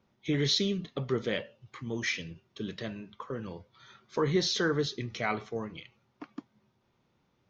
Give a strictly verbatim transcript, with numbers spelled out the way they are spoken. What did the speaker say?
He received a brevet promotion to lieutenant colonel for his service in California.